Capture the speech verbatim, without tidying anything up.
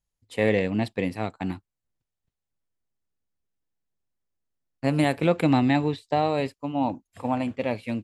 Chévere, una experiencia bacana. Pues mira que lo que más me ha gustado es como, como la interacción